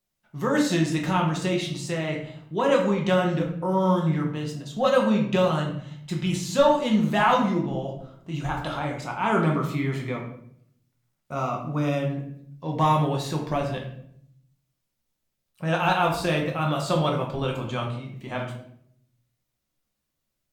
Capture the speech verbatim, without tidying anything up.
Versus the conversation say, what have we done to earn your business? What have we done to be so invaluable that you have to hire us? I remember a few years ago uh, when Obama was still president. And I, I'll say that I'm a, somewhat of a political junkie. If you haven't